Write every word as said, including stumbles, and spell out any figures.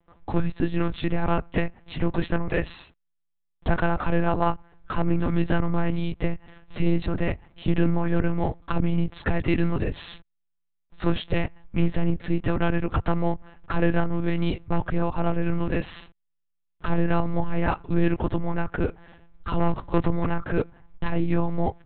子羊の血で洗って白くしたのです。だから彼らは神の御座の前にいて、聖所で昼も夜も神に仕えているのです。そして御座についておられる方も彼らの上に幕屋を張られるのです。彼らはもはや飢えることもなく、乾くこともなく、太陽も